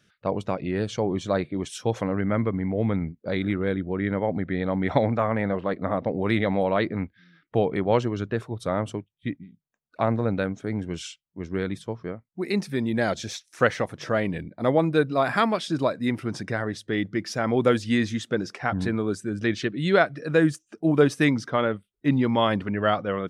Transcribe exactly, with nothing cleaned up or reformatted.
that was that year. So it was like, it was tough. And I remember my mum and Ailey really worrying about me being on my own down here. And I was like, nah, don't worry, I'm all right. And, but it was, it was a difficult time. So handling them things was, was really tough, yeah. We're interviewing you now, just fresh off of training. And I wondered, like, how much does like the influence of Gary Speed, Big Sam, all those years you spent as captain, mm. all those, those leadership, are you at those, all those things kind of in your mind when you're out there on the